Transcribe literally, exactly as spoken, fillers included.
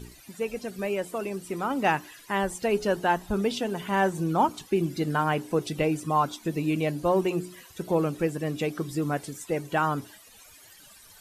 Executive Mayor Solly Msimanga has stated that permission has not been denied for today's march to the Union buildings to call on President Jacob Zuma to step down.